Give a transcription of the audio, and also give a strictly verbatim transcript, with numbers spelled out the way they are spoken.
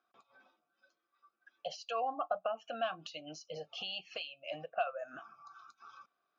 A storm above the mountains is a key theme in the poem.